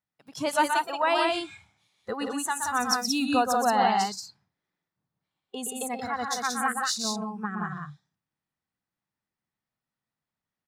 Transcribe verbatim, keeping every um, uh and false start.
Because I think the way that we, we sometimes view God's word is in a kind of transactional manner.